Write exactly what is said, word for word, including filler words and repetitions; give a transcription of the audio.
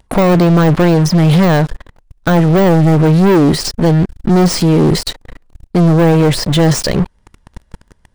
quality my brands may have, I'd rather they were used than misused in the way you're suggesting.